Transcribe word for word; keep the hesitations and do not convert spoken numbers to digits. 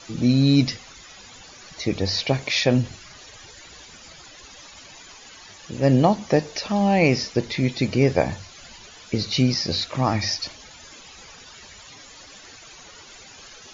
lead to destruction. The knot that ties the two together is Jesus Christ.